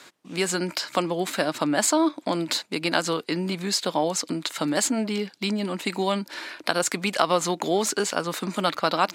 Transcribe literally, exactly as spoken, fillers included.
Wir sind von Beruf her Vermesser und wir gehen also in die Wüste raus und vermessen die Linien und Figuren. Da das Gebiet aber so groß ist, also fünfhundert Quadratkilometer,